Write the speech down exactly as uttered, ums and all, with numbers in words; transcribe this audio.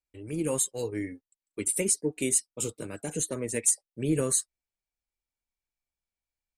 Milos O Ü, kuid Facebookis kasutame täpsustamiseks Milos